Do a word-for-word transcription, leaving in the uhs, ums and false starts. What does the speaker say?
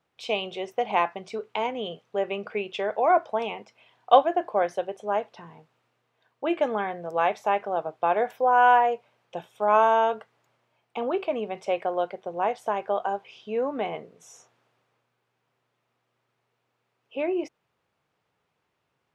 changes that happen to any living creature or a plant over the course of its lifetime. We can learn the life cycle of a butterfly, the frog, and we can even take a look at the life cycle of humans. Here you